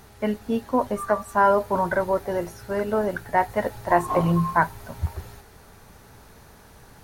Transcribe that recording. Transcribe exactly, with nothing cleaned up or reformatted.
El pico es causado por un rebote del suelo del cráter tras el impacto.